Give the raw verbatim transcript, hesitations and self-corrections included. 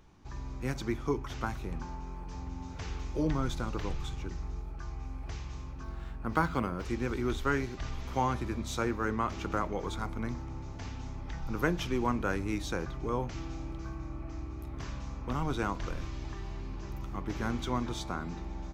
He had to be hooked back in, almost out of oxygen. And back on Earth, he, never, he was very quiet, he didn't say very much about what was happening. And eventually one day he said, well, when I was out there, I began to understand